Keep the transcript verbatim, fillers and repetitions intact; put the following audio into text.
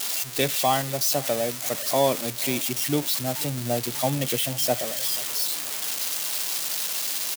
They find the satellite, but all agree it looks nothing like a communication satellite.